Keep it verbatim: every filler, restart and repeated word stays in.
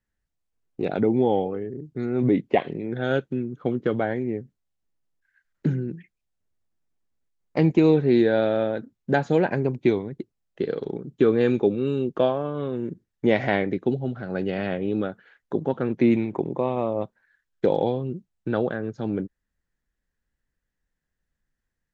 Dạ đúng rồi, nó bị chặn hết, không cho bán gì. Ăn trưa thì ờ, đa số là ăn trong trường á chị. Kiểu trường em cũng có nhà hàng, thì cũng không hẳn là nhà hàng, nhưng mà cũng có căng tin, cũng có chỗ nấu ăn, xong mình